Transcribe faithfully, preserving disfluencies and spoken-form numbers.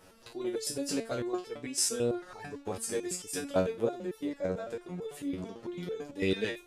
Universitățile care vor trebui să aibă porțile deschise într-adevăr de fiecare dată când vor fi grupurile de elevi.